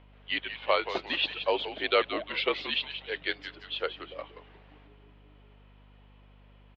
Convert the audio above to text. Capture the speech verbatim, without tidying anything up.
Jedenfalls nicht aus pädagogischer Sicht, ergänzte Michaela.